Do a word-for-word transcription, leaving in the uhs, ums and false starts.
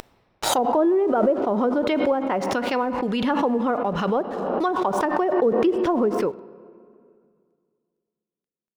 সকলোৰে বাবে সহজতে পোৱা স্বাস্থ্য সেৱাৰ সুবিধাসমূহৰ অভাৱত মই সঁচাকৈ অতিষ্ঠ হৈছোঁ।